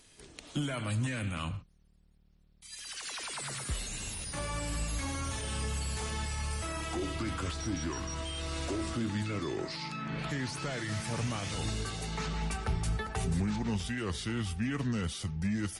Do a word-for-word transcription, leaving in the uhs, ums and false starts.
La mañana. Cope Castellón, Cope Vinaros. Estar informado. Muy buenos días, es viernes diez